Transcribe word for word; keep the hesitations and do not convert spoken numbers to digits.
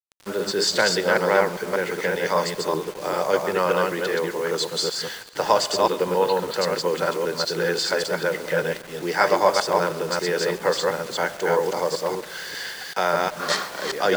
It's standing on ramp in Metro County Hospital. Uh, I've been on every day over Christmas. The hospital at the moment concerned about ambulance delays has been Metro County. We have a hospital ambulance liaison person at the back door of the hospital. Uh, I,